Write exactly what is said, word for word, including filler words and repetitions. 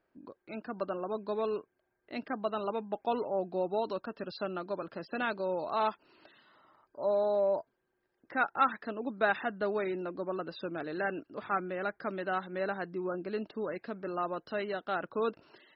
in ka badan laba gobol in ka badan laba boqol oo goobood oo ka tirsan gobolka Sanaag oo ah oo ka ah kan ugu baaxadda weyn gobolada Somaliland waxaa meelo kamid ah meelaha diiwaangelintu ay ka bilaabatay qaarkood